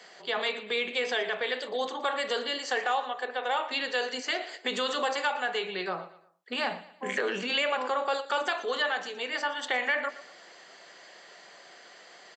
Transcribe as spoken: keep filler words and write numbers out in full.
कि हमें एक बेड के सल्टा पहले तो गो थ्रू करके जल्दी जल्दी सल्टाओ मक्खन का तरह, फिर जल्दी से फिर जो जो बचेगा अपना देख लेगा, ठीक है, डिले मत करो, कल कल तक हो जाना चाहिए मेरे हिसाब से स्टैंडर्ड